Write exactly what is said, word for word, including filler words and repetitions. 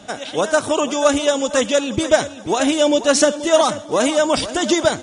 وتخرج وهي متجلببة وهي متسترة وهي محتجبة.